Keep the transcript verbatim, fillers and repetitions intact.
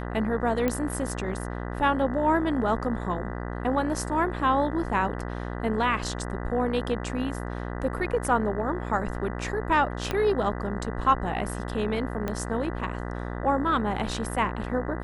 and her brothers and sisters found a warm and welcome home. And when the storm howled without and lashed the poor naked trees, the crickets on the warm hearth would chirp out cheery welcome to Papa as he came in from the snowy path, or Mama as she sat at her work